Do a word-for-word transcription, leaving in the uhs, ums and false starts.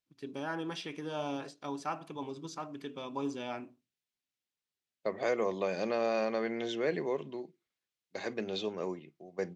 بتبقى يعني ماشية كده، أو ساعات بتبقى مضبوط ساعات بتبقى بايظة يعني. طب حلو والله. انا انا بالنسبه لي برضو بحب النظام قوي،